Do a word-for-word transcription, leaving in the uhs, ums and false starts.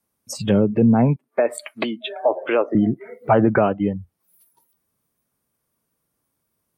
Considered the ninth best beach of Brazil by The Guardian.